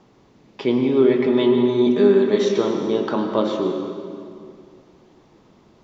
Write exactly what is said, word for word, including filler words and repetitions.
Can YOU recommend Me A Restaurant near Kempas Road